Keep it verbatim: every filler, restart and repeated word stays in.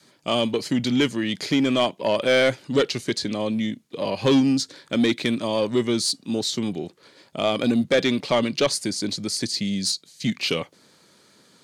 um, but through delivery, cleaning up our air, retrofitting our new our homes, and making our rivers more swimmable, um, and embedding climate justice into the city's future.